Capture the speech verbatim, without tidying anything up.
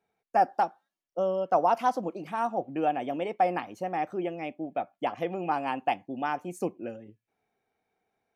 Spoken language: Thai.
แต่แต่เออแต่ว่าถ้าสมมุติอีก ห้าหก เดือนน่ะยังไม่ได้ไปไหนใช่ไหมคือยังไงกูแบบอยากให้มึงมางานแต่งกูมากที่สุดเลย